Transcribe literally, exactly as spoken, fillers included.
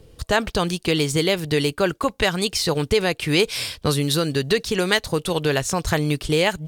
tandis que les élèves de l'école Copernic seront évacués dans une zone de deux kilomètres autour de la centrale nucléaire.